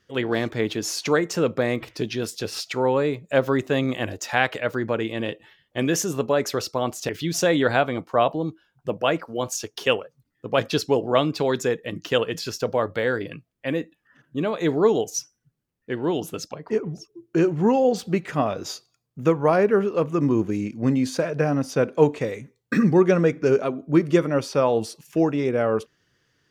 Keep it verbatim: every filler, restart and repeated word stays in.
rampages straight to the bank to just destroy everything and attack everybody in it. And this is the bike's response to, if you say you're having a problem, the bike wants to kill it. The bike just will run towards it and kill it. It's just a barbarian. And it, you know, it rules. It rules, this bike rules. It, it rules because the writers of the movie, when you sat down and said, okay, we're going to make the, uh, we've given ourselves forty-eight hours